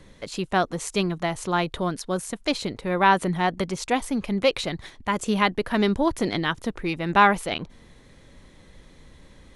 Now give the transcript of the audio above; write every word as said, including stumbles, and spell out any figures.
But she felt the sting of their sly taunts was sufficient to arouse in her the distressing conviction that he had become important enough to prove embarrassing.